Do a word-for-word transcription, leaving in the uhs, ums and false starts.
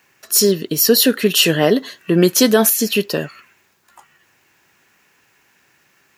Active et socio-culturelle, le métier d'instituteur.